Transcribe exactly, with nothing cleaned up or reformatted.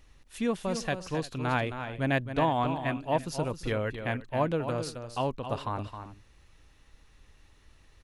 Few of us had closed an eye when at dawn an officer appeared and ordered us out of the Han.